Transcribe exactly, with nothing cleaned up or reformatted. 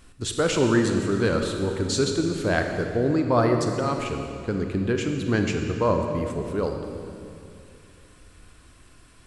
The special reason for this will consist in the fact that only by its adoption can the conditions mentioned above be fulfilled.